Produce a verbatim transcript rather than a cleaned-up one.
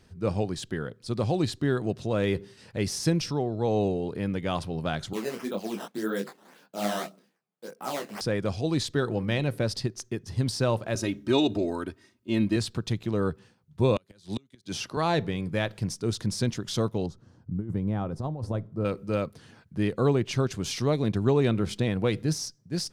the Holy Spirit. So the Holy Spirit will play a central role in the Gospel of Acts. We're going to see the Holy Spirit, uh, I like to say the Holy Spirit will manifest his, it, himself as a billboard in this particular book, as Luke is describing that con- those concentric circles moving out. It's almost like the the the early church was struggling to really understand, wait, this this